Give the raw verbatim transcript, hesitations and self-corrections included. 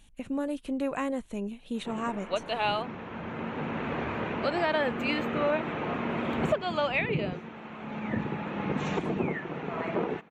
If money can do anything, he shall have it. What the hell? Oh, they got an Adidas store? It's a good little area.